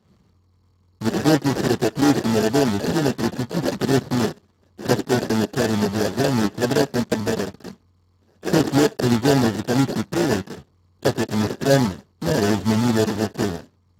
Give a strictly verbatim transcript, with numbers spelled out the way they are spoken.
Вероятность ротоплёра молодого мужчины тридцати четырёх лет с раскосыми карими глазами и квадратным подбородком. Шесть лет, проведенных за колючей проволокой, как это ни странно, мало изменили Розатея.